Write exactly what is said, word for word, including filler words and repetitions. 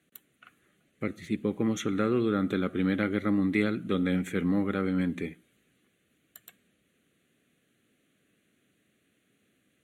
Participó como soldado durante la Primera Guerra Mundial, donde enfermó gravemente.